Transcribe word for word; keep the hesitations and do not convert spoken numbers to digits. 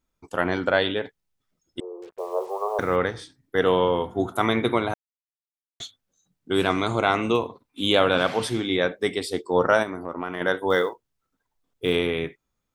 mostrar en el tráiler y tengo algunos errores, pero justamente con las lo irán mejorando y habrá la posibilidad de que se corra de mejor manera el juego. Eh,